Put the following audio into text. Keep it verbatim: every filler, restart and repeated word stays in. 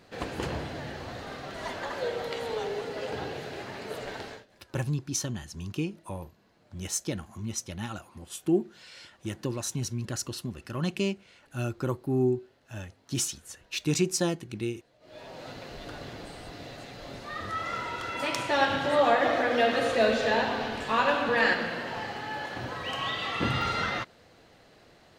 První písemné zmínky o městě, no o městě ne, ale o mostu, je to vlastně zmínka z Kosmovy kroniky k roku tisíc čtyřicet, kdy Next on floor from Nova Scotia, Autumn Brown.